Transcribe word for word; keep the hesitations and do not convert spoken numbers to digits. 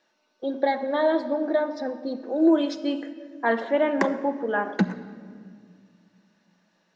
impregnades d'un gran sentit humorístic, el feren molt popular.